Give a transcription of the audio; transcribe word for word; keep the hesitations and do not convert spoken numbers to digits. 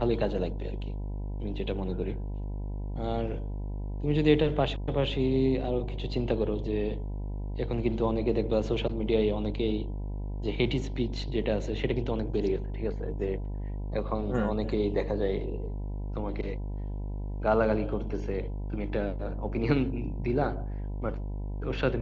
ভালোই কাজে লাগবে আর কি, আমি যেটা মনে করি। আর তুমি যদি এটার পাশাপাশি আরো কিছু চিন্তা করো যে এখন কিন্তু অনেকে দেখবা সোশ্যাল মিডিয়ায় অনেকেই যে হেট স্পিচ যেটা আছে সেটা কিন্তু অনেক বেড়ে গেছে, ঠিক আছে? যে এখন হুম অনেকেই দেখা যায় তোমাকে গালাগালি করতেছে, তুমি একটা অপিনিয়ন দিলা বাট ওর সাথে